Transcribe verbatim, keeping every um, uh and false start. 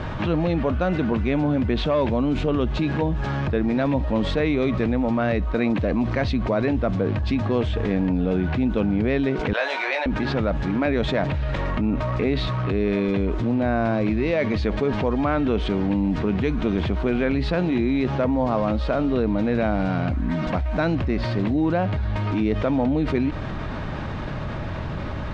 Eso es muy importante porque hemos empezado con un solo chico, terminamos con seis, hoy tenemos más de treinta, casi cuarenta chicos en los distintos niveles. El año que viene empieza la primaria, o sea, es eh, una idea que se fue formando, es un proyecto que se fue realizando y hoy estamos avanzando de manera bastante segura y estamos muy felices.